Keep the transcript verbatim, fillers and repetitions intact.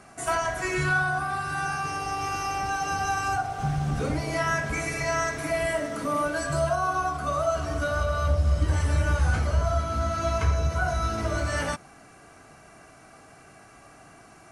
दुनिया की आंखें खोल दो खोल दो लहरा दो।